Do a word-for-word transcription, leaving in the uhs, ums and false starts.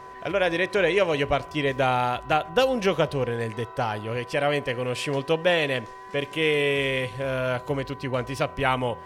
Allora direttore, io voglio partire da, da, da un giocatore nel dettaglio che chiaramente conosci molto bene perché eh, come tutti quanti sappiamo